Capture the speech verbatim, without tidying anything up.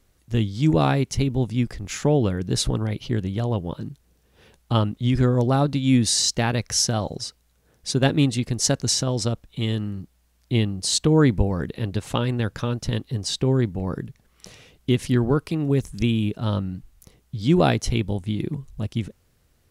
the U I table view controller, this one right here, the yellow one, um, you are allowed to use static cells. So that means you can set the cells up in, in Storyboard and define their content in Storyboard. If you're working with the um, U I table view, like you've